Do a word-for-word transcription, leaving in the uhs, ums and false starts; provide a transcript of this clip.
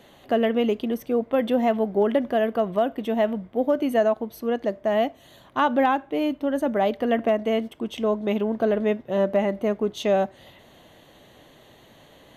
Colour में, लेकिन उसके ऊपर जो है वो गोल्डन कलर का वर्क जो है वो बहुत ही ज़्यादा खूबसूरत लगता है। आप बारात पे थोड़ा सा ब्राइट कलर पहनते हैं, कुछ लोग मेहरून कलर में पहनते हैं, कुछ